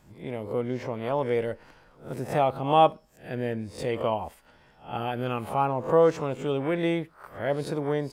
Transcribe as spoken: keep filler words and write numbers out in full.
you know, go neutral in the elevator, let the tail come up, and then take off. Uh, and then on final approach, when it's really windy, grab into the wind,